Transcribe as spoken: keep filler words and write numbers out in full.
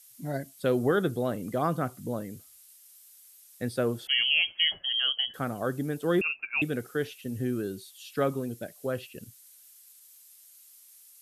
Right. So we're to blame. God's not to blame. And so kind of arguments, or even, even a Christian who is struggling with that question,